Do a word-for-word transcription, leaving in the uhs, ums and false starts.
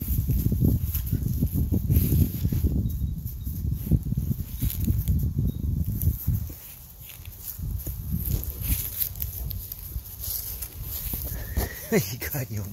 你看有。